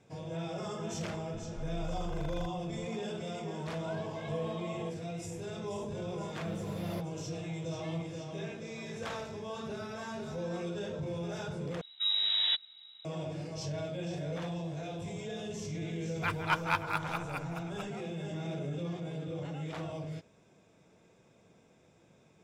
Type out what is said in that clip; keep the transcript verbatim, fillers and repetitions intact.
درم شد درم بابی غمها دلی خسته بکن از غم و شیدا دلی زخم و ترک خورده پرت شب راحتی شیر خورد از همه